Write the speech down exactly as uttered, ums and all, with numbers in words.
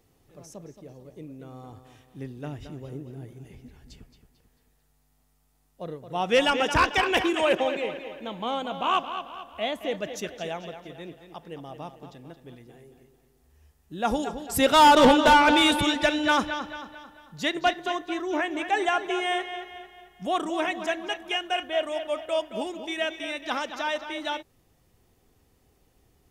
पर सब्र किया होगा, इन्ना लिल्लाहि व इन्ना इलैहि राजिऊन। और वावेला मचाकर नहीं रोए होंगे, ना माँ ना बाप। ऐसे बच्चे कयामत के दिन अपने माँ बाप को जन्नत में ले जाएंगे। लहू सिगारुहुम दामीसुल जन्नह, जिन बच्चों की रूहें निकल जाती हैं वो रूहें जन्नत के अंदर बेरोक टोक घूमती रहती हैं, जहां चाय पी जाती